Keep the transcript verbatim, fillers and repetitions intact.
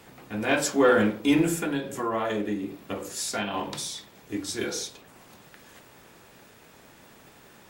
And that's where an infinite variety of sounds exist.